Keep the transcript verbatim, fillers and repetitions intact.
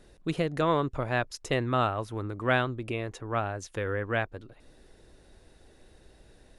We had gone perhaps ten miles when the ground began to rise very rapidly.